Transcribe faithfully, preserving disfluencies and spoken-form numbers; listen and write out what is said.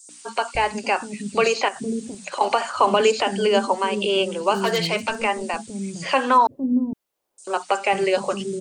ประกันกับบริษัทของของบริษัทเรือของมายเองหรือว่าเขาจะใช้ประกันแบบข้างนอกสำหรับประกันเรือคน